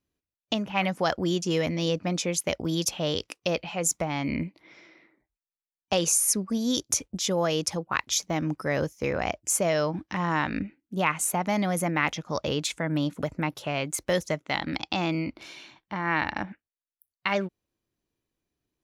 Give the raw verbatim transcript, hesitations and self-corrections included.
in kind of what we do and the adventures that we take, it has been a sweet joy to watch them grow through it. So, um, yeah, seven was a magical age for me with my kids, both of them. And uh, I